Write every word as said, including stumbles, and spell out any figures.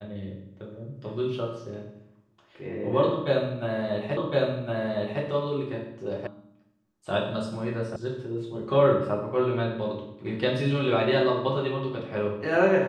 يعني تمام، تفضيل شخصي يعني. اوكي. وبرضه كان الحته كان الحته برضه اللي كانت ساعة ما اسمه ايه ده، ساعة الزفت ده اسمه ايه، كارل، ساعة ما كارل مات برضه. كام سيزون اللي بعديها اللخبطة دي برضه كانت حلوة. يا راجل